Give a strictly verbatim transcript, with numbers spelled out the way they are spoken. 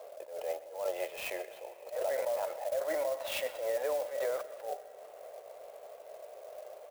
doing? You wanted you to shoot sort of every like month. Every month shooting a little video for